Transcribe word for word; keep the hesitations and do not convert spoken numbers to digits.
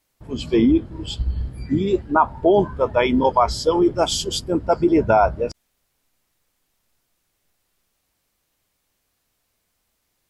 os veículos e na ponta da inovação e da sustentabilidade.